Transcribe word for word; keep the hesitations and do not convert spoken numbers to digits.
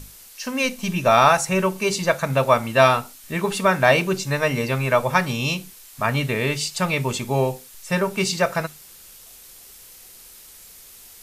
추미애 티비가 새롭게 시작한다고 합니다. 일곱 시 반 라이브 진행할 예정이라고 하니 많이들 시청해보시고 새롭게 시작하는